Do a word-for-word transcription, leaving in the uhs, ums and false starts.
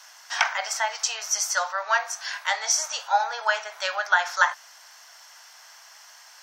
I decided to use the silver ones, and this is the only way that they would lie flat.